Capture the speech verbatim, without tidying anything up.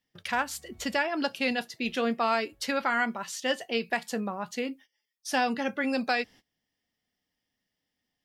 podcast. Today I'm lucky enough to be joined by two of our ambassadors, Yvette and Martin. So I'm going to bring them both